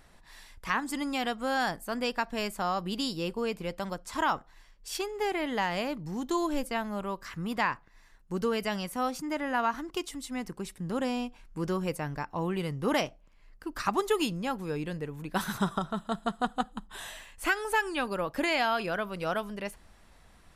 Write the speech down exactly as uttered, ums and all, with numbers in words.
다음 주는 여러분 썬데이 카페에서 미리 예고해드렸던 것처럼 신데렐라의 무도회장으로 갑니다. 무도회장에서 신데렐라와 함께 춤추며 듣고 싶은 노래, 무도회장과 어울리는 노래. 그 가본 적이 있냐고요, 이런 데로 우리가. 상상력으로. 그래요, 여러분, 여러분들의